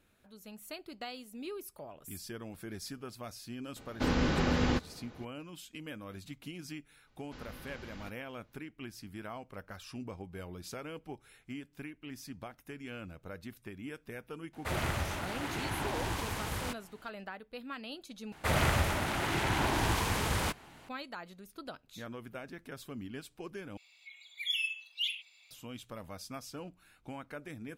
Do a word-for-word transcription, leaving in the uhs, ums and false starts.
em cento e dez mil escolas. E serão oferecidas vacinas para estudantes de cinco anos e menores de quinze contra a febre amarela, tríplice viral para cachumba, rubéola e sarampo e tríplice bacteriana para difteria, tétano e cucaria. Além disso, outras vacinas do calendário permanente de com a idade do estudante. E a novidade é que as famílias poderão para vacinação com a caderneta